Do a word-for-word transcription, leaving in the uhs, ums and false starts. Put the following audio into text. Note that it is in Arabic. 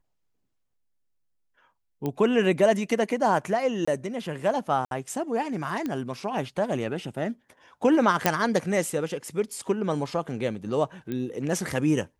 وكل الرجاله دي كده كده هتلاقي الدنيا شغاله فهيكسبوا يعني معانا، المشروع هيشتغل يا باشا، فاهم؟ كل ما كان عندك ناس يا باشا اكسبيرتس، كل ما المشروع كان جامد، اللي هو ال- الناس الخبيره.